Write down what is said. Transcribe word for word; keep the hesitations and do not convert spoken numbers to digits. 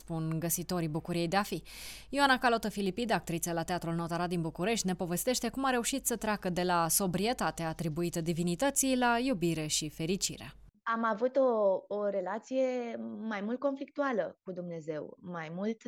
spun găsitorii bucuriei de a fi. Ioana Calotă-Filipide, actriță la Teatrul Notara din București, ne povestește cum a reușit să treacă de la sobrietate atribuită divinității la iubire și fericire. Am avut o, o relație mai mult conflictuală cu Dumnezeu, mai mult